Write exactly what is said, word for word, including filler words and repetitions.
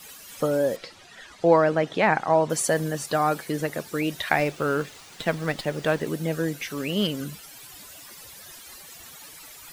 foot. Or like, yeah, all of a sudden this dog who's like a breed type or temperament type of dog that would never dream